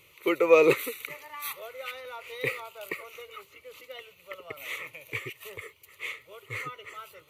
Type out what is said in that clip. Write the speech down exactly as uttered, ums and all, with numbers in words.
football